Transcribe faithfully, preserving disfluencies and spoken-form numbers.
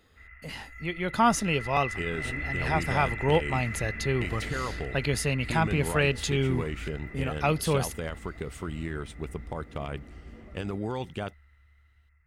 you're constantly evolving, and, and you have to have a growth mindset too. But like you're saying, you can't be afraid to, you know, outsource. South Africa for years with apartheid, and the world got